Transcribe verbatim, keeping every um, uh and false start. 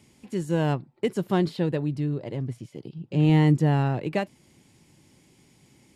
It is a, it's a fun show that we do at Embassy City. And uh, it got